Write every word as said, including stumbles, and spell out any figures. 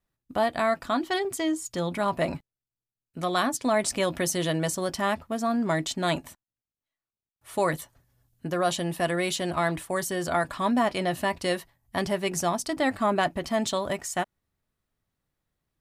but our confidence is still dropping. The last large-scale precision missile attack was on March ninth. Fourth, the Russian Federation armed forces are combat ineffective and have exhausted their combat potential except